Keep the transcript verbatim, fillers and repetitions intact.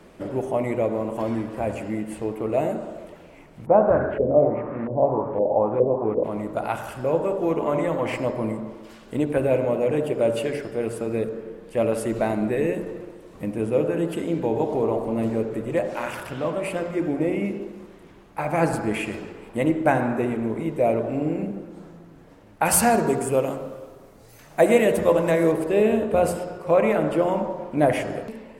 روحانی، روانخوانی، تجوید، صوت و لحن و در کنارش اونها رو با آداب قرآنی و اخلاق قرآنی هم آشنا کنیم. یعنی پدر مادره که بچه‌ش رو فرستاده جلسه بنده انتظار داره که این بابا قرآن خوندن یاد بگیره، اخلاقش هم یه گونه‌ای عوض بشه، یعنی بنده نوعی در اون اثر بگذارم. اگر این اتفاق نیفته پس کاری انجام نشده.